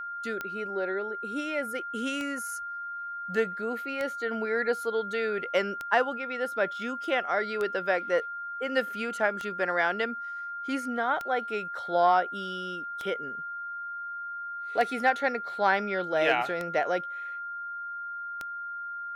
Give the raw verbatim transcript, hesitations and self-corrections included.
Dude, he literally he is he's the goofiest and weirdest little dude, and I will give you this much, you can't argue with the fact that in the few times you've been around him, he's not like a clawy kitten. Like, he's not trying to climb your legs yeah. or anything like that. Like,